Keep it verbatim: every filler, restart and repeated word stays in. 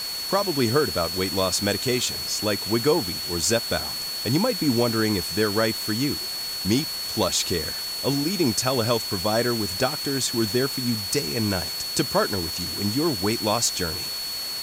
Probably heard about weight loss medications like Wegovy or Zepbound, and you might be wondering if they're right for you. Meet PlushCare, a leading telehealth provider with doctors who are there for you day and night to partner with you in your weight loss journey.